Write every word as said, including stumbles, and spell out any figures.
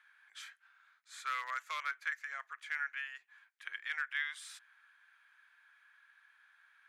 So I thought I'd take the opportunity to introduce